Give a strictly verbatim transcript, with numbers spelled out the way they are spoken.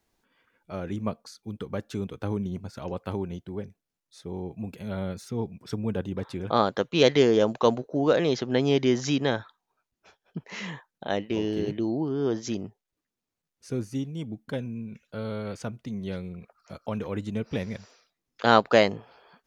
uh, remarks untuk baca untuk tahun ni, masa awal tahun ni tu kan. So mungkin uh, so semua dah dibaca lah. Ah, tapi ada yang bukan buku kat ni, sebenarnya dia zin lah. Ada okay. dua zin. So zin ni bukan uh, something yang uh, on the original plan kan? Ah, bukan.